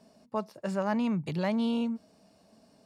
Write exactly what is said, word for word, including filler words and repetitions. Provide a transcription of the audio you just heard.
pod zeleným bydlení